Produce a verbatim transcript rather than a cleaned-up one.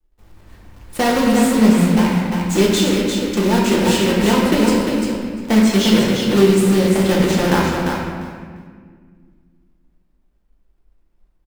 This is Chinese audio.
在路易斯的年代，节制主要指的是不要醉酒，但其实路易斯在这里说到